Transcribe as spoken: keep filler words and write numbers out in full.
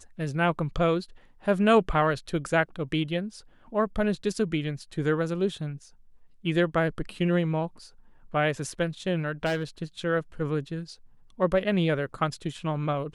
as now composed, have no powers to exact obedience or punish disobedience to their resolutions, either by pecuniary mulcts, by suspension or divestiture of privileges, or by any other constitutional mode.